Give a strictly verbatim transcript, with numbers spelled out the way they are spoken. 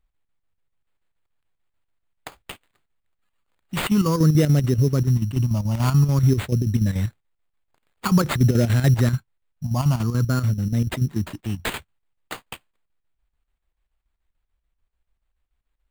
Isi ụlọ ọrụ ndị ama Jehova dị n'Igedima nwere anụ ọhịa ụfọdụ bi na ya. A gbachibidoro ha aja mgbe a na-arụ ebe ahụ na nineteen eighty-eight.